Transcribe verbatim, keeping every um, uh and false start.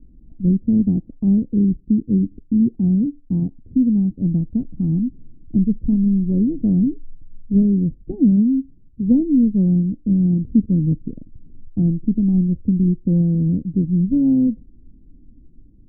Rachel, that's R A C H E L, at to the mouse and back dot com, and just tell me where you're going, where you're staying, when you're going, and who's going with you. And keep in mind, this can be for Disney World,